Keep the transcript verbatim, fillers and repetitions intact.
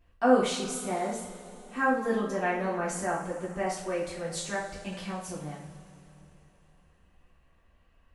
Oh, she says, how little did I know myself that the best way to instruct and counsel them